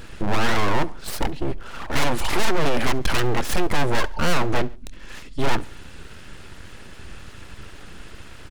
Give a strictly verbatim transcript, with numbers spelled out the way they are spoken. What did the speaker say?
"Well," said he, "I've hardly had time to think over it now, but yeah,